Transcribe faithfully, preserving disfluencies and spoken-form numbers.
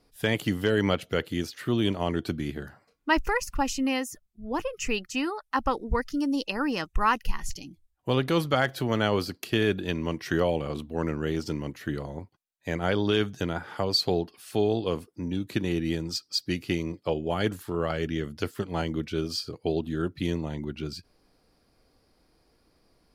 Thank you very much, Becky. It's truly an honor to be here. My first question is, what intrigued you about working in the area of broadcasting? Well, it goes back to when I was a kid in Montreal. I was born and raised in Montreal, and I lived in a household full of new Canadians speaking a wide variety of different languages, old European languages.